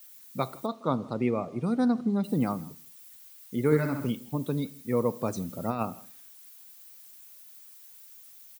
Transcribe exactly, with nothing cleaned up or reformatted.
バックパッカーの旅はいろいろな国の人に会うんです。いろいろな国、本当にヨーロッパ人から